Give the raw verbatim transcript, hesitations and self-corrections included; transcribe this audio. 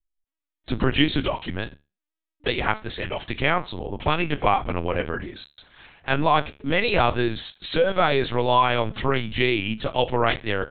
to produce a document that you have to send off to council or the planning department or whatever it is. And like many others, surveyors rely on three G to operate their